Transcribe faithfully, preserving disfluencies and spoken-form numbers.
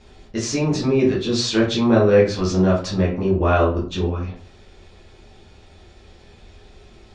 It seemed to me that just stretching my legs was enough to make me wild with joy.